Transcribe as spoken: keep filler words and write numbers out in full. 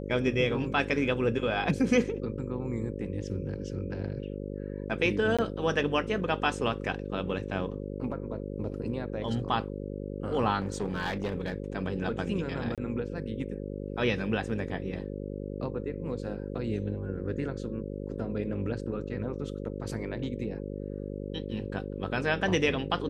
Kalau jadi keempat kan tiga puluh dua. Untung kamu ngingetin ya, sebentar, sebentar. Tapi itu motherboardnya berapa slot Kak, kalau boleh tahu? Empat, empat, empat ini A T X. Empat. Oh, oh langsung aja berarti tambahin delapan giga. Tinggal nambah enam belas lagi gitu. Oh iya enam belas benar Kak ya. Oh berarti aku nggak usah. Oh iya benar-benar. Berarti langsung aku tambahin enam belas dual channel terus kita pasangin lagi gitu ya? Mm-mm, Kak. Bahkan sekarang kan oh. D D R empat